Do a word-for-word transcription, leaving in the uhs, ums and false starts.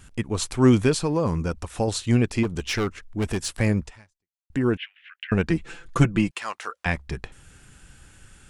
It was through this alone that the false unity of the church, with its fantastic spiritual fraternity, could be counteracted.